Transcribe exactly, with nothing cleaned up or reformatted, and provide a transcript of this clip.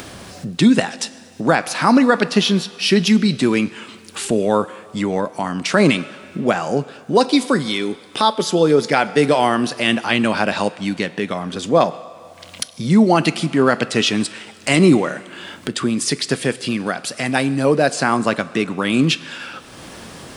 Do that. Reps. How many repetitions should you be doing for your arm training? Well, lucky for you, Papa Swolio's got big arms, and I know how to help you get big arms as well. You want to keep your repetitions anywhere between six to fifteen reps. And I know that sounds like a big range,